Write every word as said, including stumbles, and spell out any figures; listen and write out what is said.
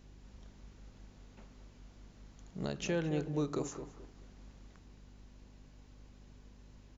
начальник быков